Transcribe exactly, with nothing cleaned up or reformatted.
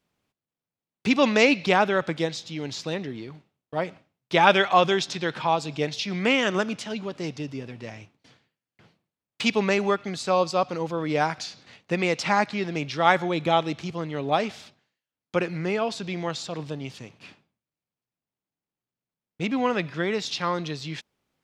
People may gather up against you and slander you, right? Gather others to their cause against you. Man, let me tell you what they did the other day. People may work themselves up and overreact. They may attack you. They may drive away godly people in your life. But it may also be more subtle than you think. Maybe one of the greatest challenges you